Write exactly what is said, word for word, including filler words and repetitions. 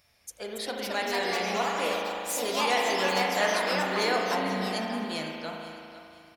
El uso primario del lenguaje sería el orientar su empleo al entendimiento.